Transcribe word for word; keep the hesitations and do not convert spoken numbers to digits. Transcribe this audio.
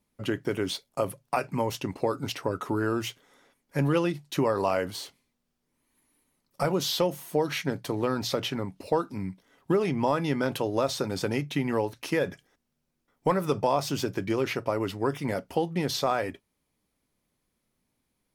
subject that is of utmost importance to our careers and really to our lives. I was so fortunate to learn such an important, really monumental lesson as an eighteen-year-old kid. One of the bosses at the dealership I was working at pulled me aside